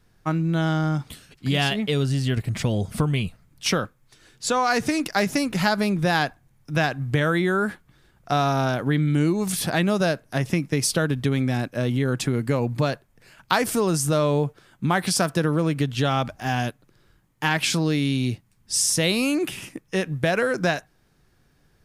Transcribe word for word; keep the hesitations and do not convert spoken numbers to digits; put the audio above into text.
on uh, P C? Yeah, it was easier to control for me. Sure. So I think I think having that that barrier uh, removed, I know that I think they started doing that a year or two ago, but I feel as though Microsoft did a really good job at actually saying it better, that